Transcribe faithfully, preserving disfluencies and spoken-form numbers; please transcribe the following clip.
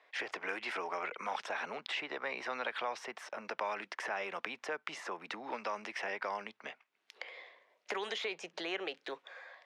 Das ist vielleicht eine blöde Frage, aber macht es auch einen Unterschied, wenn in so einer Klasse jetzt ein paar Leute sagen noch ein bisschen etwas, so wie du, und andere sagen gar nichts mehr? Der Unterschied sind die Lehrmittel.